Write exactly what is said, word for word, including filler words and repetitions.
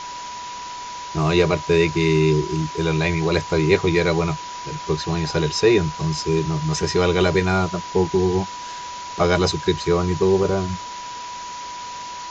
No, y aparte de que el, el online igual está viejo y ahora, bueno, el próximo año sale el seis, entonces no, no sé si valga la pena tampoco pagar la suscripción y todo para,